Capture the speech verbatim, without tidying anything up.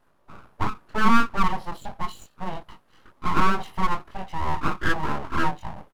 Planet was a super sweep, an orange-filled creature of unknown origin.